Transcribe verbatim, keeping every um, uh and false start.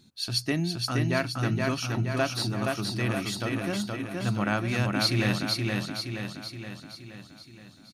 S'estén al llarg d'ambdós comtats de la frontera històrica de Moràvia i Silèsia.